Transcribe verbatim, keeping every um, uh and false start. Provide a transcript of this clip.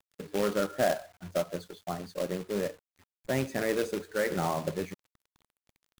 The boar is our pet. I thought this was funny, so I didn't do it. Thanks, Henry. This looks great and all, but there's